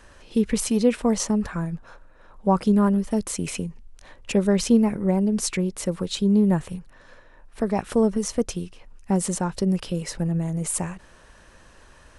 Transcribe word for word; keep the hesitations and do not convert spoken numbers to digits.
He proceeded for some time, walking on without ceasing, traversing at random streets of which he knew nothing, forgetful of his fatigue, as is often the case when a man is sad.